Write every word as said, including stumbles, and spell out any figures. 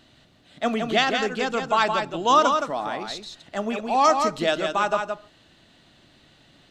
And we, and we gather, gather together, together by, by the blood, blood of Christ, Christ and we, and we are, are together, together by the